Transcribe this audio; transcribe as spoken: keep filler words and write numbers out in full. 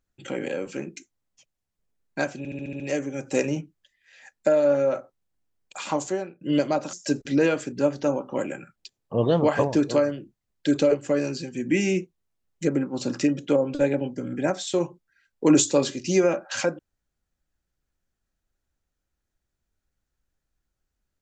كايري ايرفينج. عارف ان ايرفينج الثاني آه حرفيا ما اعتقد بلاير في الدرافت ده هو كواي لينارد. واحد تو تايم تو تايم فاينلز ام في بي، جاب البطولتين بتوعهم ده جابهم بنفسه، اول ستارز كتيره، خد